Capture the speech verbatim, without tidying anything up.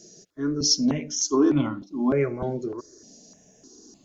and the snake slithered away among the rocks.